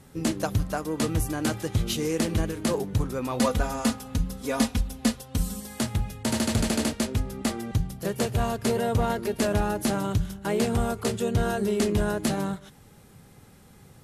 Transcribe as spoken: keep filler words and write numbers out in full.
نتافت عبرو بمزنانات شير نادرقو اكل بمواطات يا تتكاكر باك تراتا ايها كنجنا ليوناتا